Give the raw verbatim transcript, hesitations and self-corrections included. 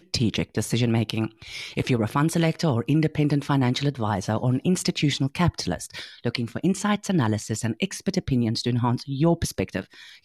strategic decision-making. If you're a fund selector or independent financial advisor or an institutional capitalist looking for insights, analysis, and expert opinions to enhance your perspective,